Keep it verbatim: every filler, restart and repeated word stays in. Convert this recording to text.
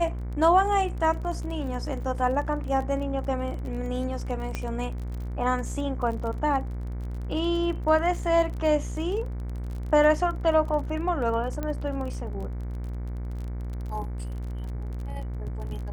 no van a ir tantos niños. En total la cantidad de niños que, me, niños que mencioné eran cinco en total. Y puede ser que sí, pero eso te lo confirmo luego, de eso no estoy muy segura. Ok, estoy poniendo